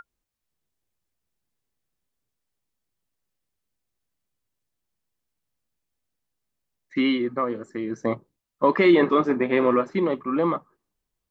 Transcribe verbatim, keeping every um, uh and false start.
Sí, no, yo sé, yo sé. Ok, entonces dejémoslo así, no hay problema.